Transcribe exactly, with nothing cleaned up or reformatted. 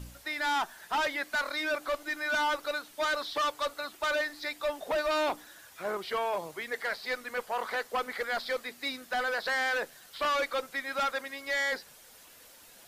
Ahí está River con dignidad, con esfuerzo, con transparencia y con juego. Yo vine creciendo y me forjé con mi generación distinta a la de ayer. Soy continuidad de mi niñez.